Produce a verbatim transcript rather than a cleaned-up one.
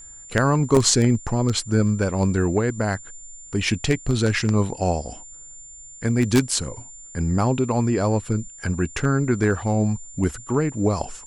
Karam Gosain promised them that on their way back they should take possession of all. And they did so, and mounted on the elephant and returned to their home with great wealth.